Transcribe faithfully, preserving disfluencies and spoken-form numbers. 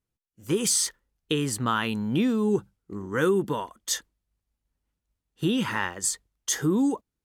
This is my new robot. He has two